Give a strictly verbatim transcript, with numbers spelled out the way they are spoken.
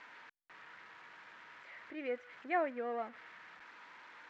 привет я йола